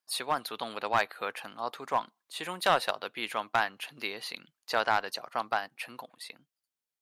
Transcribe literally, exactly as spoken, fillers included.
其腕足动物的外壳呈凹凸状，其中较小的臂状瓣呈蝶形，较大的角状瓣呈拱形。